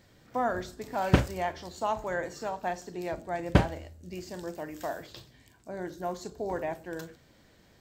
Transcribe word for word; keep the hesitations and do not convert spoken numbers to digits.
first because the actual software itself has to be upgraded by the December thirty-first. There's no support after